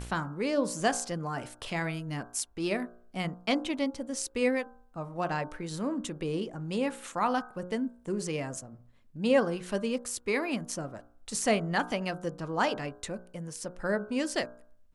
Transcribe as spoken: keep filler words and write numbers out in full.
found real zest in life carrying that spear, and entered into the spirit of what I presume to be a mere frolic with enthusiasm, merely for the experience of it, to say nothing of the delight I took in the superb music.